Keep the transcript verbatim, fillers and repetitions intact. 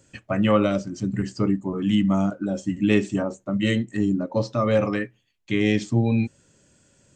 españolas, el centro histórico de Lima, las iglesias, también eh, la Costa Verde, que es un